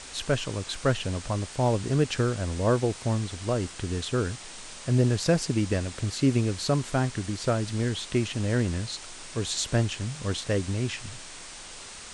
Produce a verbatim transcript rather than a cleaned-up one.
special expression upon the fall of immature and larval forms of life to this earth, and the necessity then of conceiving of some factor besides mere stationariness, or suspension, or stagnation.